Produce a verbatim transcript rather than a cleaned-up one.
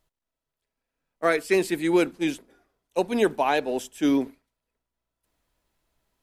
All right, saints, if you would, please open your Bibles to